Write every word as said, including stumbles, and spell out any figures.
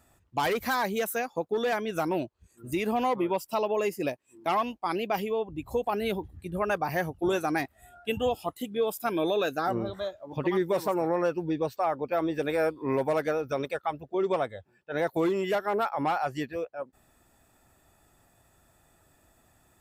বাৰিষা আহি আছে সকলোৱে আমি জানো যি ধৰণৰ ব্যৱস্থা ল'ব লাগিছিলে কাৰণ পানী বাঢ়িব দিখৌ পানী কি ধৰণে বাঢ়ে সকলোৱে জানে কিন্তু সঠিক ব্যৱস্থা নল'লে যাৰ সঠিক ব্যৱস্থা নল'লে এইটো ব্যৱস্থা আগতে আমি যেনেকৈ ল'ব লাগে যেনেকৈ কামটো কৰিব লাগে তেনেকৈ কৰি নিদিয়াৰ কাৰণে আমাৰ আজি এইটো